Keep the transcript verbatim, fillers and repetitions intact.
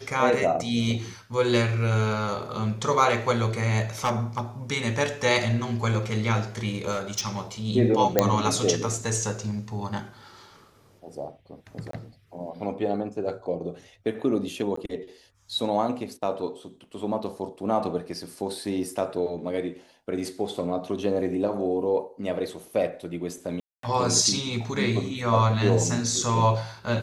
cercare esatto. di voler uh, trovare quello che fa, fa bene per te e non quello che gli altri uh, diciamo ti impongono, la società stessa ti impone. Esatto, esatto. Sono, sono pienamente d'accordo. Per quello dicevo che sono anche stato tutto sommato fortunato, perché se fossi stato magari predisposto a un altro genere di lavoro ne avrei sofferto di questa mia Oh sì, pure io, nel senso, eh,